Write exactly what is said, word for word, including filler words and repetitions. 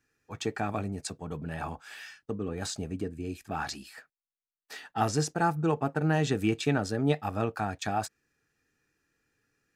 Očekávali něco podobného. To bylo jasně vidět v jejich tvářích. A ze zpráv bylo patrné, že většina země a velká část